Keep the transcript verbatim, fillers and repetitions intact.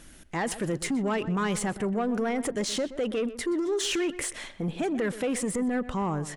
As for the two white mice, after one glance at the ship, they gave two little shrieks and hid their faces in their paws.